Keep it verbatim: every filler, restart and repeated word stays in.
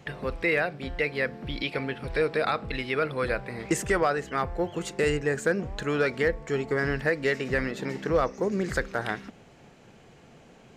होते या बीटेक या बीई कंप्लीट होते होते आप एलिजिबल हो जाते हैं। इसके बाद इसमें आपको कुछ age relaxation through the gate जो रिक्वायरमेंट है गेट एग्जामिनेशन के थ्रू आपको मिल सकता है।